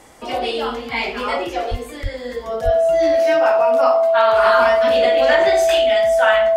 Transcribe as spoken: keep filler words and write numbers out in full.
九零，哎，你的第九名是？我的是标靶光后。好好，你的我的是杏仁酸。